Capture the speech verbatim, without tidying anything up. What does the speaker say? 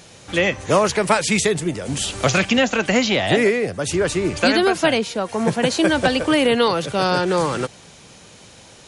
Sí. Llavors, que em fa sis-cents milions. Ostres, quina estratègia, eh? Sí, va així, va així. Jo també ho faré, això. Quan m'ofereixin una pel·lícula diré no, és que no, no.